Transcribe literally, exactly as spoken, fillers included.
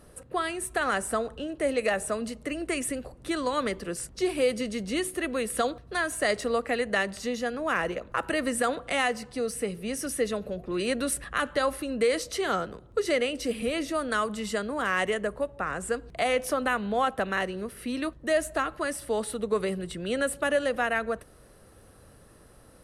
com a instalação e interligação de trinta e cinco quilômetros de rede de distribuição nas sete localidades de Januária. A previsão é a de que os serviços sejam concluídos até o fim deste ano. O gerente regional de Januária da Copasa, Edson da Mota Marinho Filho, destaca o esforço do governo de Minas para levar água